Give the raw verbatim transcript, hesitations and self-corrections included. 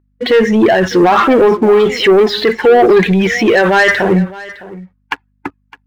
sie als Waffen- und Munitionsdepot und ließ sie erweitern.